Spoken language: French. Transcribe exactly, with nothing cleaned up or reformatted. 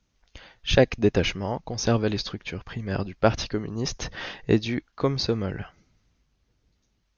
Chaque détachement conservait les structures primaires du Parti communiste et du Komsomol.